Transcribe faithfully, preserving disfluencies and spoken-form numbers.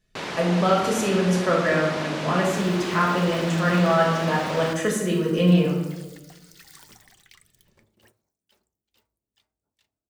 I love to see you in this program. I want to see you tapping in, turning on to that electricity within you.